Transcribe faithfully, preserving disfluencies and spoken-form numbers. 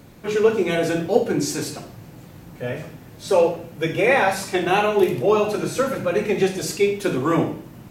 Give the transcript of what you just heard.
What you're looking at is an open system. Okay? So the gas can not only boil to the surface, but it can just escape to the room.